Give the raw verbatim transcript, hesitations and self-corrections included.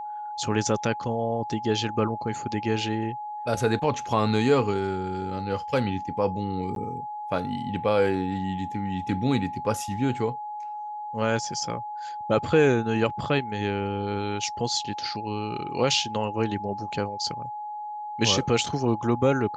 sur les attaquants, dégager le ballon quand il faut dégager. Bah, ça dépend, tu prends un Neuer, euh, un Neuer Prime, il était pas bon. euh, Enfin, il est pas, il était, il était bon, il était pas si vieux, tu vois. Ouais, c'est ça. Mais après, euh, Neuer Prime, mais euh, je pense qu'il est toujours. euh, Ouais, je... non, en vrai, il est moins bon qu'avant, c'est vrai. Mais je sais Ouais. pas, je trouve au global,